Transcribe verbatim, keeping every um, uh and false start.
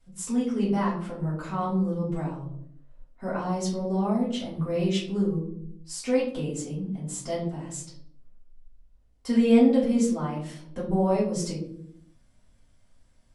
sleekly back from her calm little brow. Her eyes were large and grayish-blue, straight-gazing and steadfast. To the end of his life, the boy was to